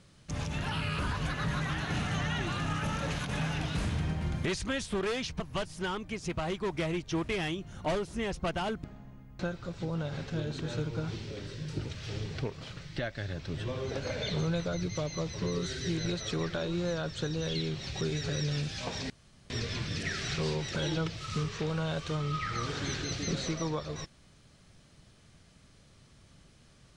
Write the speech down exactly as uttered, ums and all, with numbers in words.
इसमें सुरेश वत्स नाम के सिपाही को गहरी चोटें आईं और उसने अस्पताल। सर का फोन आया था एसओ सर का। तो क्या कह रहे थे? उन्होंने कहा कि पापा को सीरियस चोट आई है, आप चले आइए, कोई है नहीं। तो पहला फोन आया तो हम उसी को